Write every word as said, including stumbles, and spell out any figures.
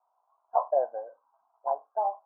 However, like South